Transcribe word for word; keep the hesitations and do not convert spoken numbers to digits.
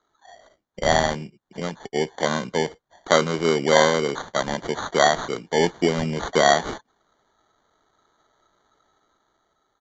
and you know, both, parent, both partners are aware there's financial stress, they're both dealing with stress.